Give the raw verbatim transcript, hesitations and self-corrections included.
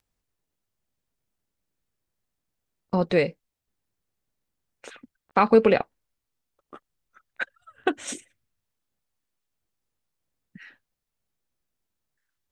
哦，对，发挥不了。